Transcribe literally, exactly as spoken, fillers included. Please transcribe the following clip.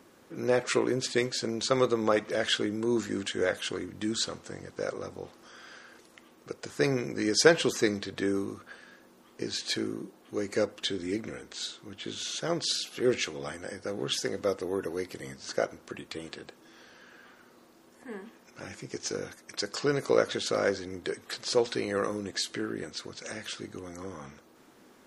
natural instincts, and some of them might actually move you to actually do something at that level. But the thing, the essential thing to do is to wake up to the ignorance, which is sounds spiritual. I know. The worst thing about the word awakening is it's gotten pretty tainted. Hmm. I think it's a it's a clinical exercise in d- consulting your own experience, what's actually going on.